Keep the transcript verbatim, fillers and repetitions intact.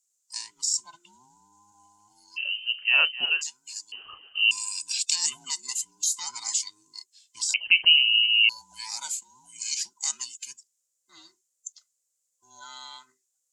نحتاج ولادنا في المستقبل عشان يعرفوا يعيشوا أمل كده.